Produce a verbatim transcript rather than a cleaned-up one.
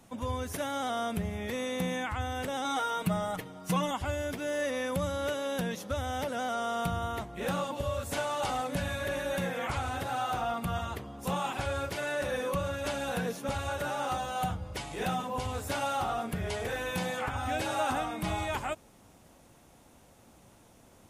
ابو سامي علامه صاحبي وش بلا يا ابو سامي علامه صاحبي وش بلا يا ابو سامي علامه